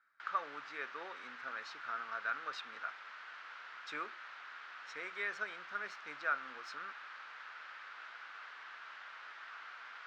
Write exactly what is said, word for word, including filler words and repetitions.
오지에도 인터넷이 가능하다는 것입니다. 즉, 세계에서 인터넷이 되지 않는 곳은